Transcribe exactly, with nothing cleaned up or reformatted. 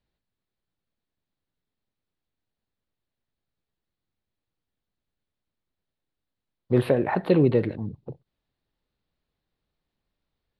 بالفعل حتى الوداد الآن.